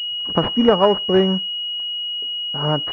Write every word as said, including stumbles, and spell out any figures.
ein paar Spiele rausbringen. Hat